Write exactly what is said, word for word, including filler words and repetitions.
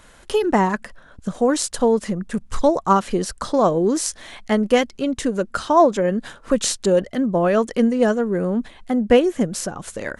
Came back, the horse told him to pull off his clothes and get into the cauldron which stood and boiled in the other room and bathe himself there.